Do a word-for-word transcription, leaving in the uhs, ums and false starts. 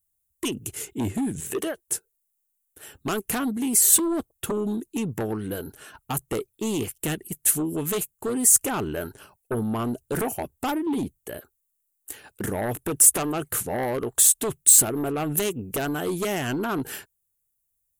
i huvudet. Man kan bli så tom i bollen att det ekar i två veckor i skallen om man rapar lite. Rapet stannar kvar och studsar mellan väggarna i hjärnan